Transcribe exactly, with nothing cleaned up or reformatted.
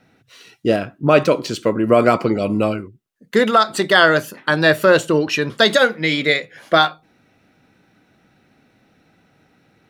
Yeah, my doctor's probably rung up and gone, no. Good luck to Gareth and their first auction. They don't need it, but